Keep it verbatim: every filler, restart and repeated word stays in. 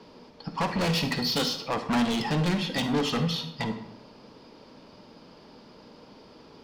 The population consists of mainly Hindus and Muslims and